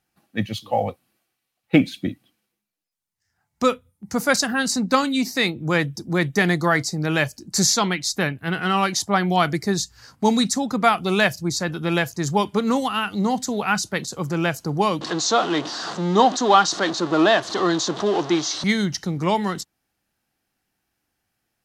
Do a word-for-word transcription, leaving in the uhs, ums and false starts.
They just call it hate speech. But Professor Hanson, don't you think we're we're denigrating the left to some extent? And, and I'll explain why. Because when we talk about the left, we say that the left is woke, but not, not all aspects of the left are woke. And certainly not all aspects of the left are in support of these huge conglomerates.